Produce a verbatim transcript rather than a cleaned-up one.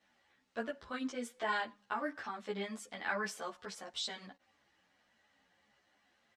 But the point is that our confidence and our self-perception